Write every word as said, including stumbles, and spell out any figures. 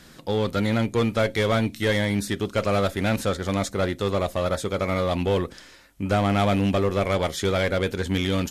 o tenint en compte que Bankia i Institut Català de Finances, que són els creditors de la Federació Catalana d'Handbol, demanaven un valor de reversió de gairebé tres milions